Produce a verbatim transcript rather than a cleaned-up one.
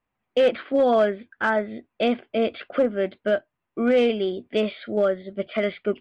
It was as if it quivered, but really this was the telescope